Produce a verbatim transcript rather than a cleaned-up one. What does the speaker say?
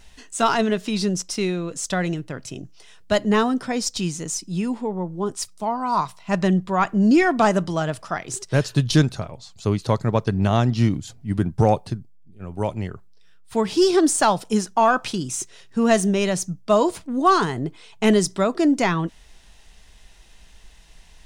So I'm in Ephesians two, starting in thirteen. But now in Christ Jesus, you who were once far off have been brought near by the blood of Christ. That's the Gentiles. So he's talking about the non-Jews. You've been brought to, you know, brought near. For he himself is our peace, who has made us both one and has broken down